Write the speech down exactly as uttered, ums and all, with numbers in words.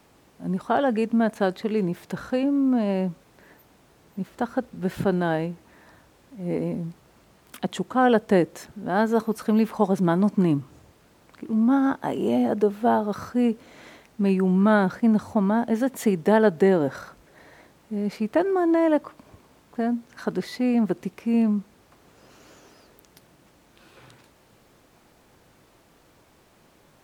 אני יכולה להגיד מהצד שלי, נפתחים, נפתחת בפניי התשוקה לתת, ואז אנחנו צריכים לבחור, אז מה נותנים? כאילו, מה יהיה הדבר הכי מיומה, הכי נחומה, איזה צעידה לדרך, שייתן מענה לק... כן? חדשים, ותיקים.